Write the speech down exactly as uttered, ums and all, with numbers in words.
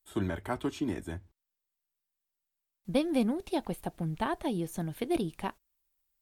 sul mercato cinese. Benvenuti a questa puntata, io sono Federica